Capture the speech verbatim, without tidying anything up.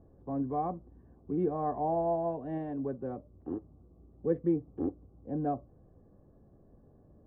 SpongeBob. We are all in with the Wish Me in the